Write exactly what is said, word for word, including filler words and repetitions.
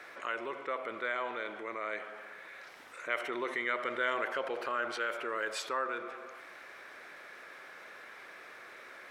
I looked up and down, and when I, after looking up and down a couple times after I had started